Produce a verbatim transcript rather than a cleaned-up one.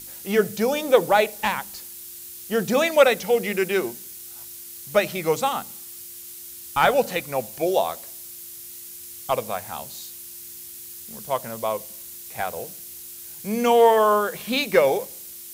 You're doing the right act. You're doing what I told you to do. But he goes on. I will take no bullock out of thy house. We're talking about cattle. Nor he goat